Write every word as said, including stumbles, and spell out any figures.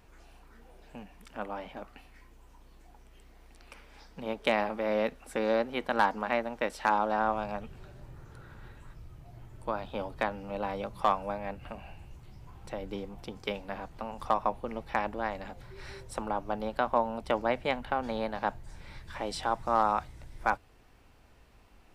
อร่อยครับนี่แกไปซื้อที่ตลาดมาให้ตั้งแต่เช้าแล้วว่างั้นกว่าหิวกันเวลายกของว่างั้นใจดีจริงๆนะครับต้องขอขอบคุณลูกค้าด้วยนะครับสำหรับวันนี้ก็คงจบไว้เพียงเท่านี้นะครับใครชอบก็ฝาก